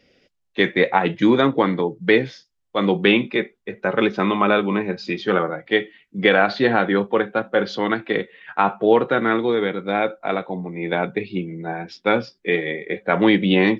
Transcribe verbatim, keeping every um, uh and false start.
que te ayudan cuando ves, cuando ven que estás realizando mal algún ejercicio. La verdad es que gracias a Dios por estas personas que aportan algo de verdad a la comunidad de gimnastas. Eh, está muy bien